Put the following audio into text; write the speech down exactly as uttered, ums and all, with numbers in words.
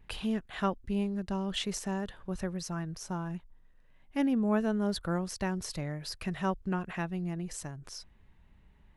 "Can't help being a doll," she said, with a resigned sigh, "any more than those girls downstairs can help not having any sense."